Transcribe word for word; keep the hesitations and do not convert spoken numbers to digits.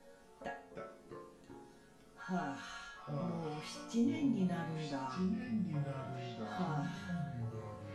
はあ、もうしちねんになるんだ。はあ